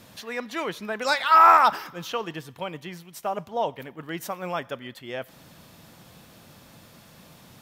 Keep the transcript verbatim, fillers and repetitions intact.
actually am Jewish. And they'd be like, ah! Then surely disappointed, Jesus would start a blog, and it would read something like W T F.